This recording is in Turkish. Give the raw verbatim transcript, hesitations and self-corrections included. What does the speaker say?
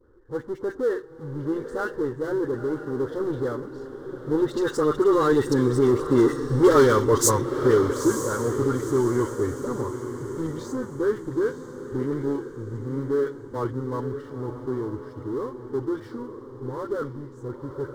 Hoşnuş'taki yüzeysel tezlerle de belki ulaşamayacağımız, bunun içinde sanatı da ailesinin bize geçtiği bir ayağa bakan teorisi, yani ortada bir teori yok belki ama ikincisi belki de benim bu zihnimde aydınlanmış noktayı oluşturuyor. O da şu, madem biz hakikat